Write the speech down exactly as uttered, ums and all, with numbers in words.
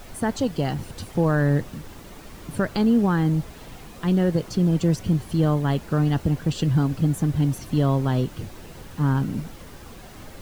such a gift for for anyone. I know that teenagers can feel like growing up in a Christian home can sometimes feel like um,